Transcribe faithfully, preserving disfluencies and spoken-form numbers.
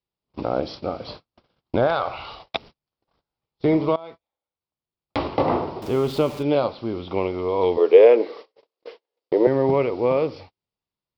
Nice, nice. Now, seems like there was something else we was going to go over, Dad. You remember what it was?